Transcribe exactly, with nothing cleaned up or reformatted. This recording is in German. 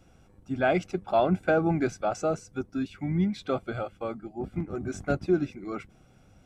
Die leichte Braunfärbung des Wassers wird durch Huminstoffe hervorgerufen und ist natürlichen Ursprungs.